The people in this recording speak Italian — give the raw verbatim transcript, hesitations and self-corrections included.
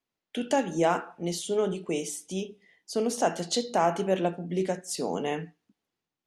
Tuttavia, nessuno di questi sono stati accettati per la pubblicazione.